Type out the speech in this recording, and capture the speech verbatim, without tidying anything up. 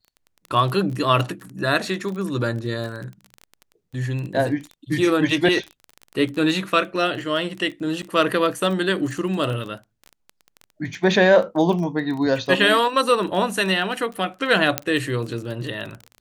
Kanka artık her şey çok hızlı bence yani. Düşün Yani üç iki yıl üç önceki beş teknolojik farkla şu anki teknolojik farka baksan bile uçurum var arada. üç beş aya olur mu peki bu yaştan beş ay sonra? olmaz oğlum. on seneye ama çok farklı bir hayatta yaşıyor olacağız bence yani.